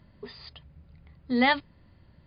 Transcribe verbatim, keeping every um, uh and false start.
Live